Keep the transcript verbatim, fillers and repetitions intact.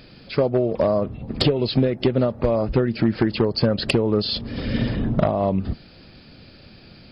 Trouble uh, killed us, Mick. Giving up uh, thirty-three free throw attempts killed us. Um,